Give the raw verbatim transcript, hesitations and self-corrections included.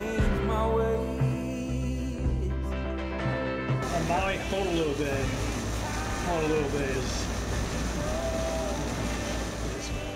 My, hold a little bit, hold a little bit is